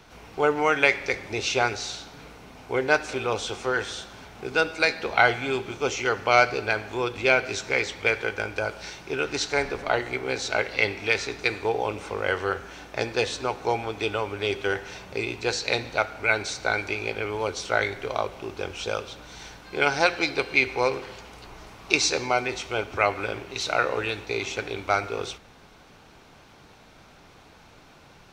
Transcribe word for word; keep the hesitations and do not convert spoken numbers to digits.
We're more like technicians. We're not philosophers. We don't like to argue because you're bad and I'm good. Yeah, this guy is better than that. You know, these kind of arguments are endless. It can go on forever. And there's no common denominator. And you just end up grandstanding and everyone's trying to outdo themselves. You know, helping the people is a management problem, is our orientation in Bandos.